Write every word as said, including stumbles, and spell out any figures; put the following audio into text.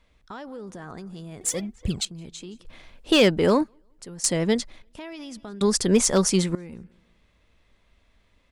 "I will, darling," he answered, pinching her cheek. "Here, Bill," to a servant, "carry these bundles to Miss Elsie's room."